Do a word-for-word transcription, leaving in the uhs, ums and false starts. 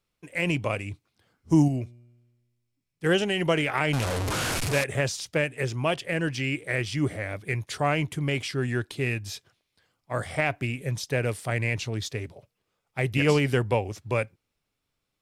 anybody who, there isn't anybody I know that has spent as much energy as you have in trying to make sure your kids are happy instead of financially stable. Ideally, yes. They're both, but